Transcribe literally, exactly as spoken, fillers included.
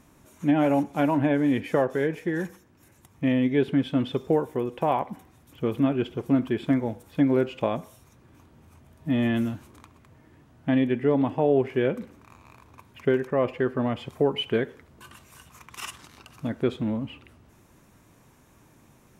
Now I don't I don't have any sharp edge here, and it gives me some support for the top, so it's not just a flimsy single single edge top. And I need to drill my holes yet, straight across here for my support stick, like this one was.